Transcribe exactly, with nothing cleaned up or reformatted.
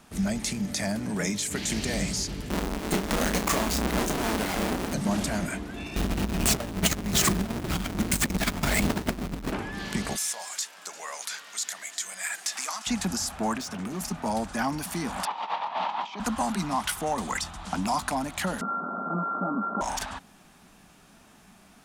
nineteen ten raged for two days. It burned across North Idaho and Montana. Trees were one hundred feet high. People thought the world was coming to an end. The object of the sport is to move the ball down the field. Should the ball be knocked forward, a knock-on occurs.